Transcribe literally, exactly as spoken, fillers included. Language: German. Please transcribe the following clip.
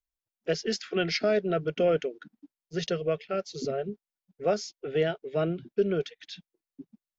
Es ist von entscheidender Bedeutung, sich darüber klar zu sein, was wer wann benötigt.